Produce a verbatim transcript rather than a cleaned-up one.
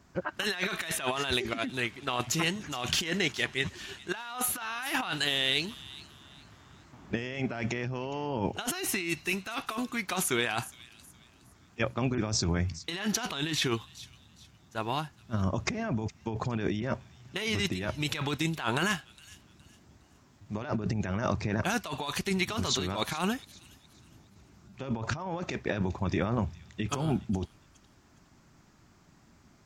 等陣個介紹完啦，另外你攞天攞天嚟嘅邊，老細歡迎，歡迎大家好。老細是頂到講幾個數啊？有講幾個數誒？一兩隻對你處，咋冇？啊 ，OK 啊，冇冇看到一樣。你你咪叫冇叮當啊啦？冇啦，冇叮當啦 ，OK 啦。啊，到過佢定住講到對過口咧？對過口我嘅別冇看到啊咯，伊講冇。